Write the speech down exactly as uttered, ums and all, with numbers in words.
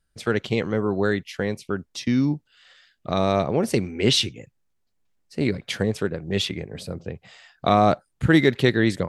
I can't remember where he transferred to. Uh, I want to say Michigan. Say he like transferred to Michigan or something. Uh, pretty good kicker. He's gone.